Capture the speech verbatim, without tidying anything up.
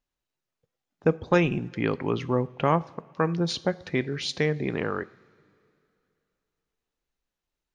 The playing field was roped off from the spectators' standing area.